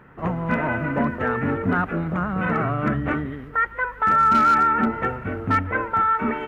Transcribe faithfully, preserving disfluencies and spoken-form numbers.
អូបងចាំស្ដាប់ហើយបាត់ដំបងបាត់ដំបង